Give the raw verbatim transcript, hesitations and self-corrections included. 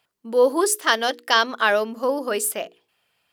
বহু স্থানত কাম আৰম্ভও হৈছে।